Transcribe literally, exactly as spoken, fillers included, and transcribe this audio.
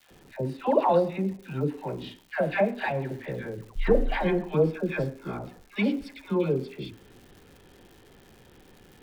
Ein so aussieht, Glückwunsch. Perfekt eingefädelt. Jetzt eine kurze Testnaht. Nichts knubbelig.